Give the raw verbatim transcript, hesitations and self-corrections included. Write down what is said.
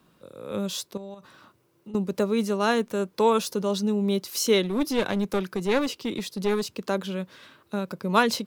что ну, бытовые дела — это то, что должны уметь все люди, а не только девочки, и что девочки так же, как и мальчики,